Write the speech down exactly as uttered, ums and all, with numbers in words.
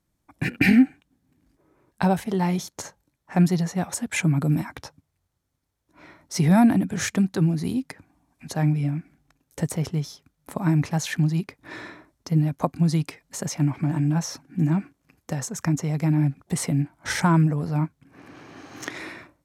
Aber vielleicht haben Sie das ja auch selbst schon mal gemerkt. Sie hören eine bestimmte Musik, und sagen wir tatsächlich vor allem klassische Musik, denn in der Popmusik ist das ja nochmal anders, ne? Da ist das Ganze ja gerne ein bisschen schamloser.